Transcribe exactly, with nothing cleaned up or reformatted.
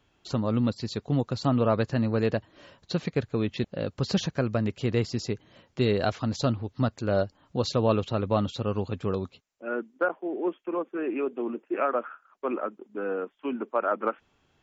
څه معلومه سي چې کومو کسانو رابطه نیولې ده. څه فکر کوي چې په څه شکل باندې کېدای سي چې د افغانستان حکومت له وسلوالو طالبانو سره روغه جوړه وکړي؟ دا خو اوس تر اوسه یو دولتي اړخ خپل د سولې لپاره ادرس